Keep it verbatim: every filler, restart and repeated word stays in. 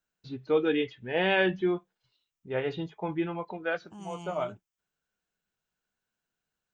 de todo o Oriente Médio, e aí a gente combina uma conversa para uma outra hora.